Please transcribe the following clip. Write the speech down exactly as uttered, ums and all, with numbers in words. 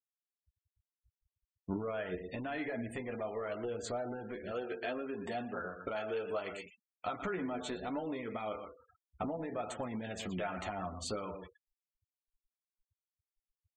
Right. And now you got me thinking about where I live. So I live, I live, I live in Denver, but I live like, I'm pretty much, I'm only about, I'm only about twenty minutes from downtown. So